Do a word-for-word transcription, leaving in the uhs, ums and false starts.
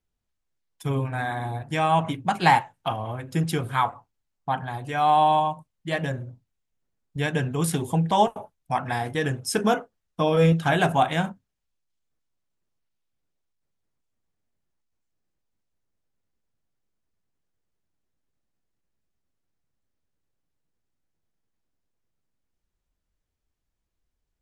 Thường là do bị bắt nạt ở trên trường học, hoặc là do gia đình gia đình đối xử không tốt, hoặc là gia đình xích mích. Tôi thấy là vậy á.